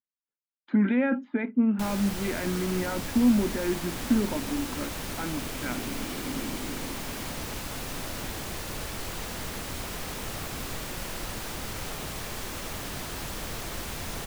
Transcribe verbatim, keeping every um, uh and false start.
Zu Lehrzwecken haben sie ein Miniaturmodell des Führerbunkers angefertigt.